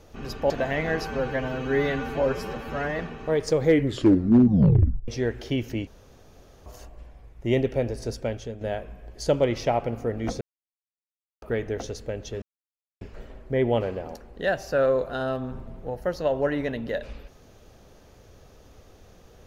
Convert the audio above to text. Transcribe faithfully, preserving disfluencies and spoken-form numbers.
Just bolt the hangers. We're going to reinforce the frame. All right, so Hayden, so your key feet, the independent suspension that somebody shopping for a new suspension, upgrade their suspension, may want to know. Yeah, so, um, well, first of all, what are you going to get?